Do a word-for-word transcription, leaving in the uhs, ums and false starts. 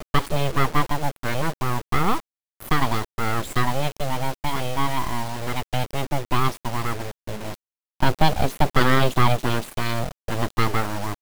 अपने माता का जो खाना क्या होता है सड़ जाता है और सड़ने की वजह से अंदर हमारे पेट में कुछ गैस वगैरह बनती है और फिर इससे तमाम सारी समस्याएं मतलब पैदा हो जाती है।